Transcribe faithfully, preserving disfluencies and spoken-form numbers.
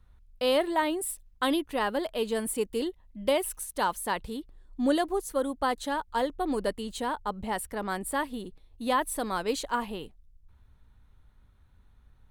Airlines आणि travel एजन्सीतील desk स्टाफसाठी मूलभूत स्वरूपाच्या अल्प मुदतीच्या अभ्यासक्रमांचाही यात समावेश आहे.